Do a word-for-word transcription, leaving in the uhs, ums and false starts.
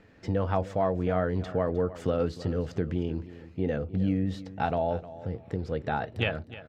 to know how far we are into our workflows, to know if they're being, you know, used at all, like, things like that. Yeah. yeah.